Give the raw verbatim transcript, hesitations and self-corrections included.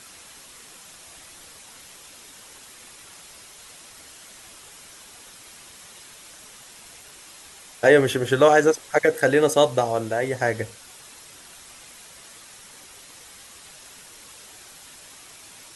ايوه، مش مش اللي هو عايز اسمع حاجه تخليني اصدع ولا اي حاجه.